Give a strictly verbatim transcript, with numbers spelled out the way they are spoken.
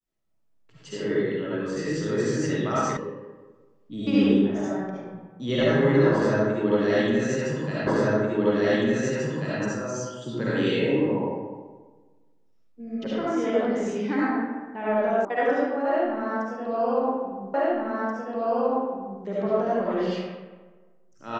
Qué chévere, lo negociaste, lo dices en el pasto. Y, Sí, bastante. y era bueno, o sea, tipo, ahí te hacías tus, ca- o sea, tipo, ahí te hacías tus canastas súper bien, o... Mm, Yo considero que sí, la verdad. Pero se puede más que todo, más que todo deporte de colegio.